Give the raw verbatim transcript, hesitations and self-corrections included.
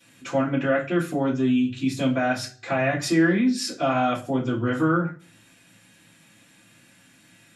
tournament director for the Keystone Bass Kayak Series uh, for the River